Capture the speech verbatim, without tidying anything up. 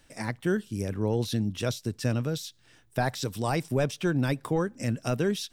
actor. He had roles in Just the Ten of Us, Facts of Life, Webster, Night Court, and others.